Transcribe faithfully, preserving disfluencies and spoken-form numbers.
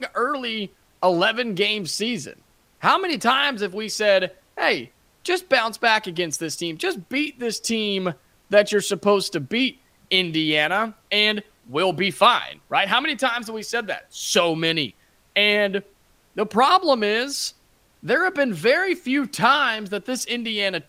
early eleven-game season. How many times have we said, hey, just bounce back against this team. Just beat this team that you're supposed to beat, Indiana, and we'll be fine, right? How many times have we said that? So many. And the problem is there have been very few times that this Indiana